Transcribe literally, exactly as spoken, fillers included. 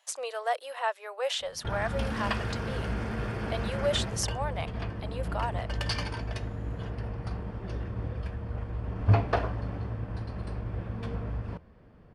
asked me to let you have your wishes wherever you happen to be. And you wished this morning, and you've got it.